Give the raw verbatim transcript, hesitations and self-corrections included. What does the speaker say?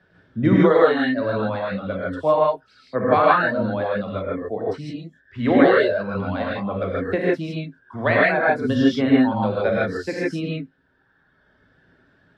New Berlin, Illinois on November twelfth, Urbana, Illinois on November fourteenth, Peoria, Illinois on November fifteenth, Grand Rapids, Michigan on November sixteenth,